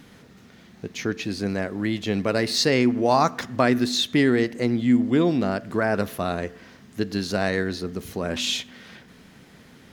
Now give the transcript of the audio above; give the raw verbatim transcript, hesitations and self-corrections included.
the churches in that region. But I say, walk by the Spirit, and you will not gratify the desires of the flesh.